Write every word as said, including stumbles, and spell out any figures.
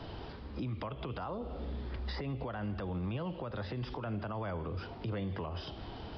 Import total, cent quaranta-un mil quatre-cents quaranta-nou euros, I V A inclòs.